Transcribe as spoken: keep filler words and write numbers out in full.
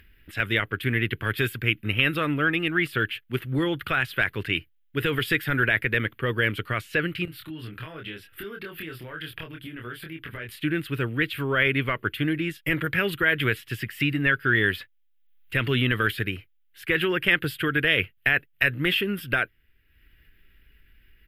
have the opportunity to participate in hands-on learning and research with world-class faculty. With over six hundred academic programs across seventeen schools and colleges, Philadelphia's largest public university provides students with a rich variety of opportunities and propels graduates to succeed in their careers. Temple University. Schedule a campus tour today at admissions dot